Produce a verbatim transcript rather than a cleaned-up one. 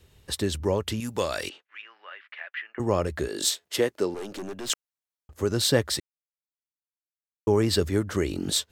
is brought to you by Real Life Captioned Eroticas. Check the link in the description for the sexy stories of your dreams.